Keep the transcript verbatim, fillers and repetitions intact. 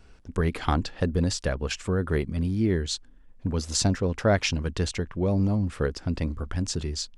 The brake hunt had been established for a great many years, and was the central attraction of a district well known for its hunting propensities.